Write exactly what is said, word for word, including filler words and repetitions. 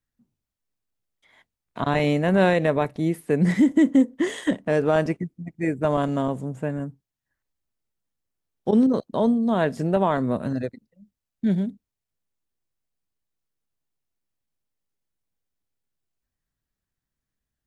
Aynen öyle, bak iyisin. Evet, bence kesinlikle izlemen lazım senin. Onun, onun haricinde var mı önerebileceğin? Hı hı.